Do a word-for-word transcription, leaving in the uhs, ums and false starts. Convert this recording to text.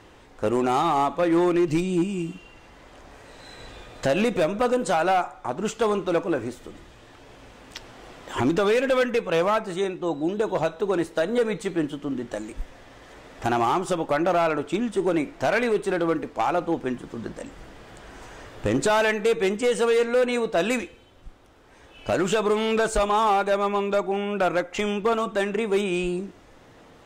కరుణాపయోనిధి. తల్లి పెంపకం చాలా అదృష్టవంతులకు లభిస్తుంది. అమితమైనటువంటి ప్రేమాతిశయంతో గుండెకు హత్తుకొని స్తన్యమిచ్చి పెంచుతుంది తల్లి. తన మాంసపు కండరాలను చీల్చుకొని తరలి వచ్చినటువంటి పాలతో పెంచుతుంది తల్లి. పెంచాలంటే పెంచే సమయంలో నీవు తల్లివి. కలుష బృంద సమాగమమందకుండ రక్షింపను తండ్రివై.